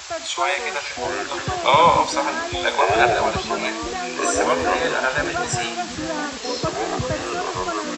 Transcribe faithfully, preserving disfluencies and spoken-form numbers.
شويه كده في اه اه بصراحه الاجواء غامقه ولا شويه، بس برضه الاغاني مش نسيت.